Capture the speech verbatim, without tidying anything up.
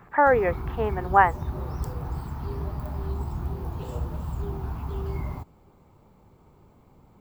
Couriers came and went.